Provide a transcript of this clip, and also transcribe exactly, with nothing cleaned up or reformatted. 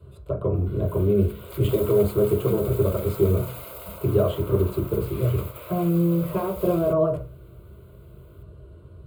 v takom nejakom mini myšlienkovom svete, čo bolo pre teba také silné v tých ďalších produkcií, ktoré si zažil? Um, charakterové role.